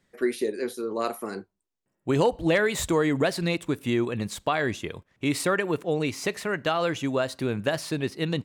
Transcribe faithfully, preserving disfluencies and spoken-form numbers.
appreciate it. This was a lot of fun. We hope Larry's story resonates with you and inspires you. He started with only six hundred dollars U S to invest in his inventory